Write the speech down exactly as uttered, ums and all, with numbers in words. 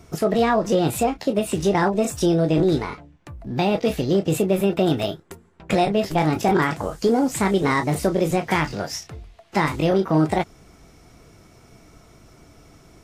sobre a audiência que decidirá o destino de Nina. Beto e Felipe se desentendem. Kleber garante a Marco que não sabe nada sobre Zé Carlos. Tadeu encontra